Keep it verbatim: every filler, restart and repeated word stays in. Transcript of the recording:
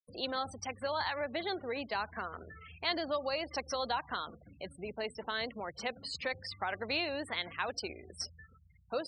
Email us at Tekzilla at revision three dot com. And as always, Tekzilla dot com. It's the place to find more tips, tricks, product reviews, and how-tos. Host